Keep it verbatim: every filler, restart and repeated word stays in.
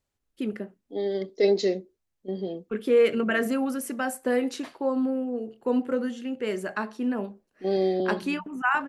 química. Hum, entendi. Uhum. Porque no Brasil usa-se bastante como, como produto de limpeza. Aqui não. Hum. Aqui eu usava